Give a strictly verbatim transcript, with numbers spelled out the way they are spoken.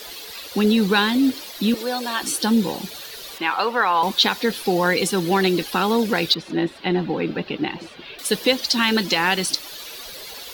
When you run, you will not stumble. Now, overall, chapter four is a warning to follow righteousness and avoid wickedness. It's the fifth time a dad is